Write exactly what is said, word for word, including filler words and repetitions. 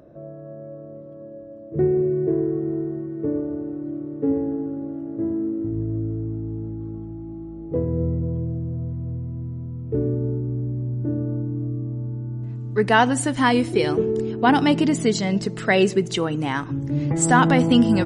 Regardless of how you feel, why not make a decision to praise with joy now? Start by thinking of